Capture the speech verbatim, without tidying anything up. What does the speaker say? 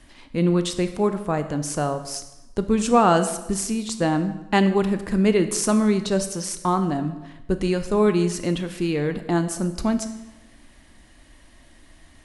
in which they fortified themselves. The bourgeois besieged them and would have committed summary justice on them, but the authorities interfered, and some twenty